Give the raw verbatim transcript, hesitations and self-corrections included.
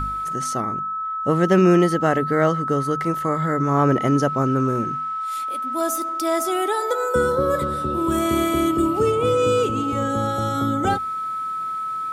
The song. Over the Moon is about a girl who goes looking for her mom and ends up on the moon. It was a desert on the moon when we